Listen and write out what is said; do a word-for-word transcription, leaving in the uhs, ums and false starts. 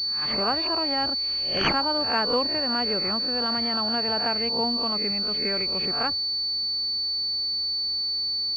Se va a desarrollar el sábado catorce de mayo de once de la mañana a una de la tarde con conocimientos teóricos y prácticos.